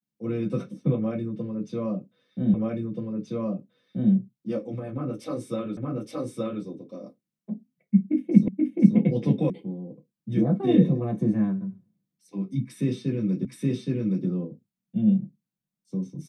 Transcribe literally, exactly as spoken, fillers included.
俺とかその周りの友達は、うん、周りの友達は、うん。いや、お前まだチャンスある、まだチャンスあるぞとか、その、その男はこう言っやばいて、友達じゃん。そう、育成してるんだけど、育成してるんだけど、うん。そうそう